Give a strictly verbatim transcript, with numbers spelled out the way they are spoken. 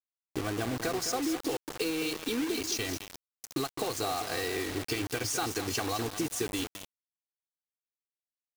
vi mandiamo un caro saluto. E invece la cosa eh, che è interessante, diciamo la notizia di